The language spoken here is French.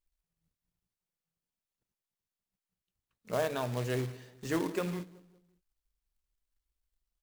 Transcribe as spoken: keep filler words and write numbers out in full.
Ouais, non, moi j'ai j'ai aucun doute.